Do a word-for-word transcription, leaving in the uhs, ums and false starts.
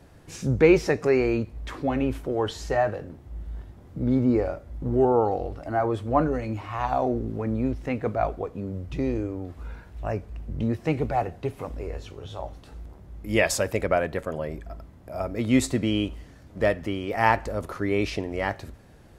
It's basically a twenty-four seven media world, and I was wondering how, when you think about what you do, like, do you think about it differently as a result? Yes, I think about it differently. Um, it used to be that the act of creation and the act of